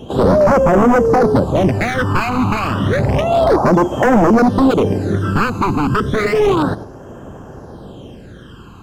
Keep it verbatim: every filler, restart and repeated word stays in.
Happily excitement in Hairtown High, and it's only in theaters.